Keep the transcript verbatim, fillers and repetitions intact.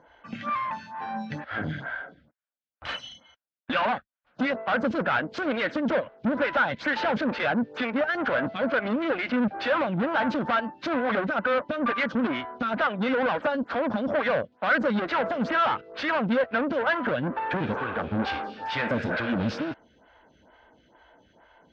了儿，爹儿子自感罪孽深重，不配在至孝圣前，请爹恩准儿子明日离京，前往云南进藩，事务有大哥帮着爹处理，打仗也有老三从旁护佑，儿子也就放心了。希望爹能够恩准。这个混账东西，现在怎么就一没心？